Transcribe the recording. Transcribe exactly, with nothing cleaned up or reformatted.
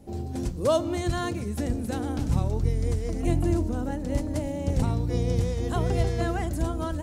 Oh, mina gizenza hauge. Genzi ubabalele hauge. Hauge lewe tongola.